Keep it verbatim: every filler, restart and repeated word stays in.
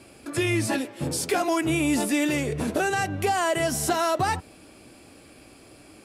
Дизель скоммуниздили на гаре собак.